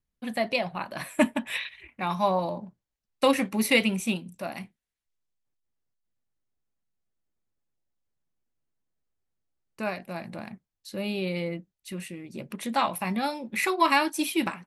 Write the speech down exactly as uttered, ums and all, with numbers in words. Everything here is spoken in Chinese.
都是在变化的，然后都是不确定性。对，对，对，对，所以就是也不知道，反正生活还要继续吧。